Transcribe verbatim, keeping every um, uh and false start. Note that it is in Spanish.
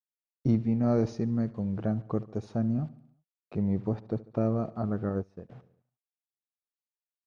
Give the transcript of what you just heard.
y vino a decirme con gran cortesanía que mi puesto estaba a la cabecera.